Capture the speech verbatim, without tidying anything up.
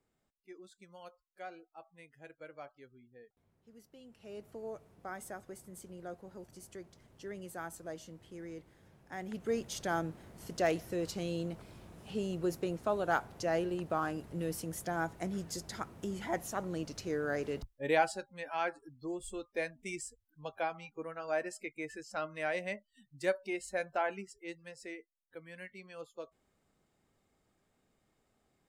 कि उसकी मौत कल अपने घर पर वाक़या हुई है। He was being cared for by South Western Sydney Local Health District during his isolation period, and he'd reached um, for day thirteen. He was being followed up daily by nursing staff, and he just he had suddenly deteriorated. रियासत में आज दो सौ तैंतीस मकामी corona virus के cases सामने आए हैं, जबकि सैंतालीस एज में से कम्युनिटी में उस वक्त